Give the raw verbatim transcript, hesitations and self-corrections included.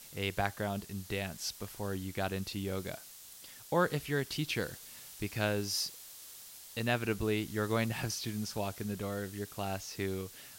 a background in dance before you got into yoga. Or if you're a teacher, because inevitably you're going to have students walk in the door of your class who